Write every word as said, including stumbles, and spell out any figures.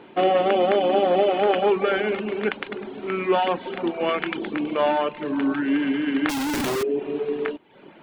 fallen, lost ones not real.